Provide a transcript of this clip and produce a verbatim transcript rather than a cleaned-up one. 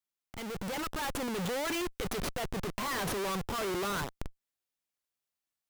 And with Democrats in the majority, it's expected to pass along party lines.